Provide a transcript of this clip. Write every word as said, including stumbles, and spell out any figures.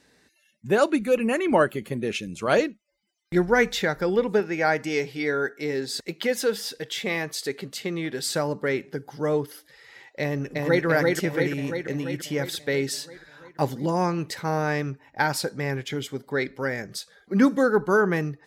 they'll be good in any market conditions, right? You're right, Chuck. A little bit of the idea here is it gives us a chance to continue to celebrate the growth and, and greater and activity greater, greater, in the greater, E T F greater, space greater, greater, greater, of long-time asset managers with great brands. Neuberger Berman